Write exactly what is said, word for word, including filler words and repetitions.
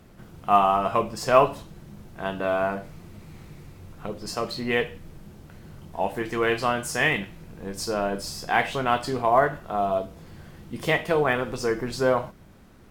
I uh, hope this helped, and uh, hope this helps you get all fifty waves on Insane. It's uh, it's actually not too hard. Uh, you can't kill Lambent Berserkers though.